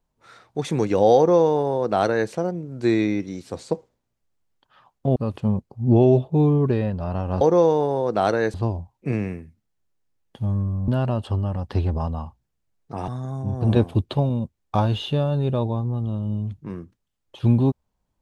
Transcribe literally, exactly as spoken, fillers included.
혹시 뭐 여러 나라의 사람들이 있었어? 어, 나 좀 워홀의 나라라서 여러 나라의 음. 좀 이 나라 저 나라 되게 많아. 음, 근데 아. 보통 아시안이라고 하면은 음. 중국